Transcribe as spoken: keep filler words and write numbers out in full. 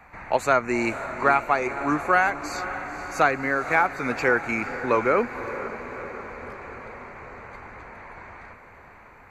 Also have the graphite roof racks, side mirror caps, and the Cherokee logo.